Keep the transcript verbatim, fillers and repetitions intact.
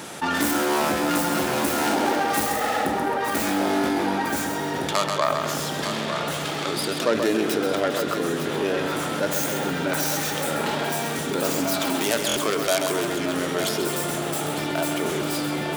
It's plugged into the harpsichord. Yeah, that's the best. Uh, best instrument. You have to put it backwards and then reverse it afterwards.